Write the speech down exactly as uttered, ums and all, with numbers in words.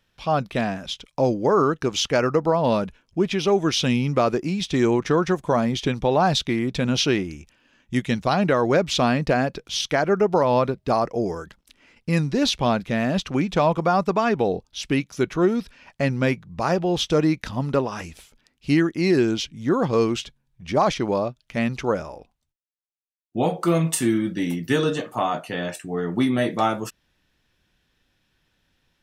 Podcast, a work of Scattered Abroad, which is overseen by the East Hill Church of Christ in Pulaski, Tennessee. You can find our website at scattered abroad dot org. In this podcast, we talk about the Bible, speak the truth, and make Bible study come to life. Here is your host, Joshua Cantrell. Welcome to the Diligent Podcast, where we make Bible